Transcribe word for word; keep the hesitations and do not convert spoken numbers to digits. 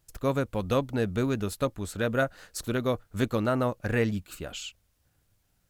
pustkowe podobne były do stopu srebra, z którego wykonano relikwiarz.